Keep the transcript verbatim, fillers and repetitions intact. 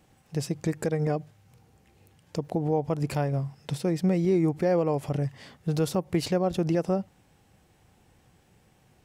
जैसे क्लिक करेंगे आप तो आपको वो ऑफ़र दिखाएगा। दोस्तों इसमें ये यूपीआई वाला ऑफ़र है जो दोस्तों पिछले बार जो दिया था